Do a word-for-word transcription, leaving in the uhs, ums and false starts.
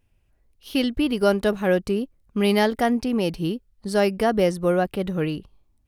শিল্পী দিগন্ত ভাৰতী, মৃণালকান্তি মেধি, যজ্ঞা বেজবৰুৱাকে ধৰি